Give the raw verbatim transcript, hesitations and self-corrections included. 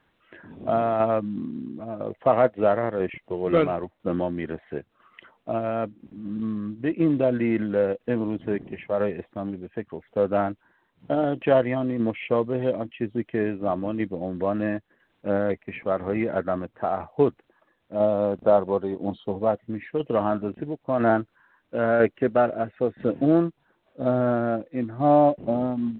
فقط ضررش به قول معروف به ما میرسه. به این دلیل امروز کشورهای اسلامی به فکر افتادن جریانی مشابه آن چیزی که زمانی به عنوان کشورهای عدم تعهد درباره اون صحبت میشد راه اندازی بکنن که بر اساس اون اینها